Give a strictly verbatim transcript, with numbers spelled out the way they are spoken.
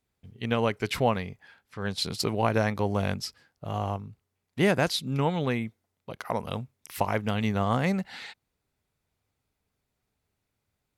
you know, like the twenty, for instance, the wide angle lens. Um, yeah, that's normally like, I don't know, five ninety-nine.